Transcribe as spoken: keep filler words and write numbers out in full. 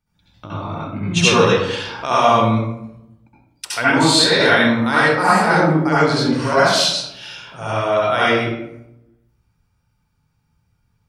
um, shortly. Um, I must say, I'm, I, I, I was impressed. Uh, I